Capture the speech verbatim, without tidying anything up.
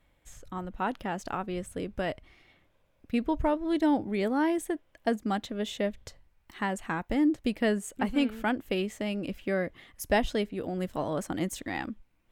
on the podcast, obviously, but people probably don't realize that as much of a shift has happened, because mm-hmm. I think front facing, if you're, especially if you only follow us on Instagram,